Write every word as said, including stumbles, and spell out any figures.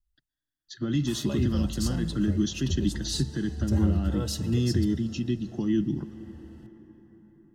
Queste valigie si potevano chiamare quelle due specie di cassette rettangolari, nere e rigide di cuoio duro.